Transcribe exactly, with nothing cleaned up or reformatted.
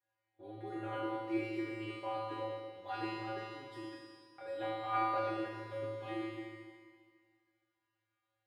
ஒவ்வொரு நாளும் தேய்க்க வேண்டிய பாத்திரம் மலை மாதிரி வச்சிருக்கு. அதெல்லாம் பார்த்தாலே எனக்கு கடுப்பாயிருக்கு.